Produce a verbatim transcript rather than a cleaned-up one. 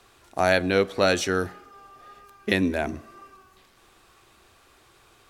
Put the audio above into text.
I have no pleasure in them.